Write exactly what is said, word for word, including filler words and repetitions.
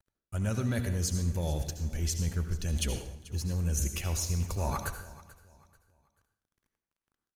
Another mechanism involved in pacemaker potential is known as the calcium clock.